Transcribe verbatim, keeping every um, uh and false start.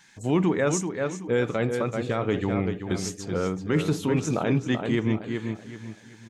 Obwohl du erst, Obwohl du erst äh, dreiundzwanzig Jahre jung bist, äh, möchtest du uns einen Einblick geben,